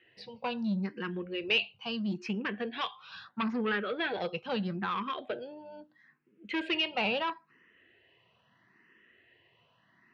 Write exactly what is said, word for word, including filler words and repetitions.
Xung quanh nhìn nhận là một người mẹ thay vì chính bản thân họ. Mặc dù là rõ ràng là ở cái thời điểm đó họ vẫn chưa sinh em bé đâu.